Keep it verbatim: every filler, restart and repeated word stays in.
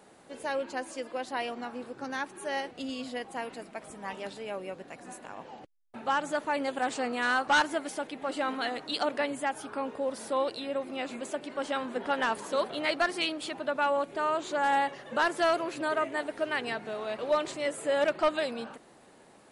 Że cały czas się zgłaszają nowi wykonawcy i że cały czas Bakcynalia żyją i oby tak zostało. Bardzo fajne wrażenia, bardzo wysoki poziom i organizacji konkursu i również wysoki poziom wykonawców. I najbardziej mi się podobało to, że bardzo różnorodne wykonania były, łącznie z rockowymi.